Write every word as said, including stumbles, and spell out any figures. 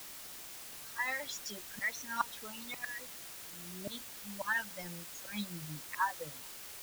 Hires two personal trainers and makes one of them train the other.